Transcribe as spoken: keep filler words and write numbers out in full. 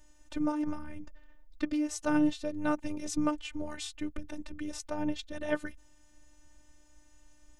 to my mind. To be astonished at nothing is much more stupid than to be astonished at everything.